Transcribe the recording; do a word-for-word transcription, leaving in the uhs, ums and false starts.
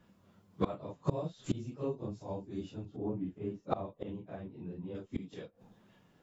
But of course, physical consolidations won't be phased out anytime in the near future.